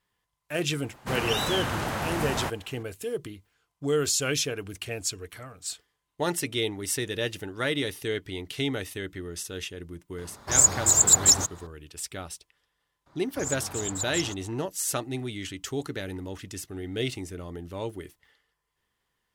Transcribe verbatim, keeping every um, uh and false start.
Adjuvant radiotherapy and adjuvant chemotherapy were associated with cancer recurrence. Once again, we see that adjuvant radiotherapy and chemotherapy were associated with worse outcomes for the reasons we've already discussed. Lymphovascular invasion is not something we usually talk about in the multidisciplinary meetings that I'm involved with.